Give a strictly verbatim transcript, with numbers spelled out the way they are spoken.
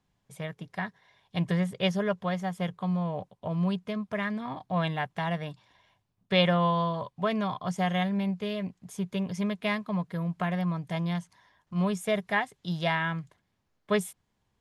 desértica. Entonces eso lo puedes hacer como o muy temprano o en la tarde. Pero bueno, o sea, realmente sí, tengo, sí me quedan como que un par de montañas muy cercas y ya, pues